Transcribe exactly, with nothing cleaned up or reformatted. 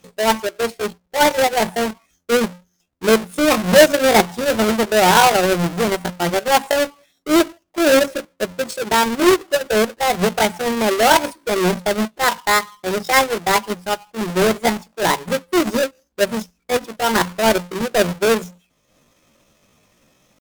tem a certeza de pós-graduação em medicina regenerativa, onde eu dou aula hoje em dia nessa pós-graduação, e com isso eu pude estudar muito conteúdo para ver quais são os melhores suplementos para a gente tratar, para a gente ajudar quem sofre com dores articulares. Eu fiz isso, eu fiz anti-inflamatório, que muitas vezes